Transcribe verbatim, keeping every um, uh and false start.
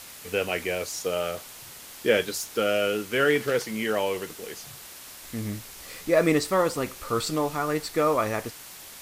them, I guess. Uh, yeah, just uh, very interesting year all over the place. Mm-hmm. Yeah, I mean, as far as like personal highlights go, I have to